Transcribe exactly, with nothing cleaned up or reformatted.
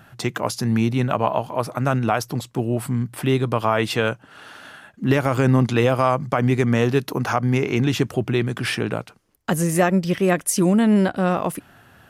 Tick aus den Medien, aber auch aus anderen Leistungsberufen, Pflegebereiche, Lehrerinnen und Lehrer bei mir gemeldet und haben mir ähnliche Probleme geschildert. Also Sie sagen, die Reaktionen äh, auf